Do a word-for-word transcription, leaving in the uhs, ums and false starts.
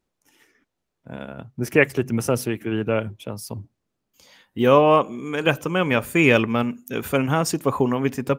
Uh, det skreks lite, men sen så gick vi vidare, känns som. Ja, rätta mig om jag har fel, men för den här situationen, om vi tittar